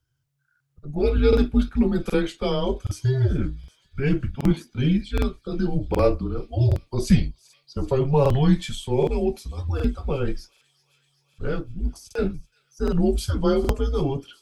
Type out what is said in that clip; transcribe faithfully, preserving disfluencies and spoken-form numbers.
Agora, já depois que a quilometragem está alta, você bebe dois, três, já está derrubado, né? Ou, assim, você faz uma noite só, na outra você não aguenta mais. Né? Você, você é novo, você vai uma atrás da outra.